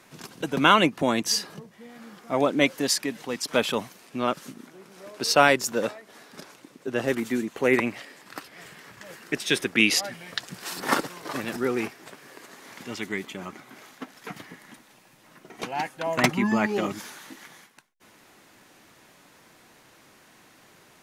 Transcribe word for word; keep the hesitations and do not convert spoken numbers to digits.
The mounting points are what make this skid plate special. Not besides the the heavy-duty plating, it's just a beast, and it really does a great job. Black Dog. Thank you, Black Dog.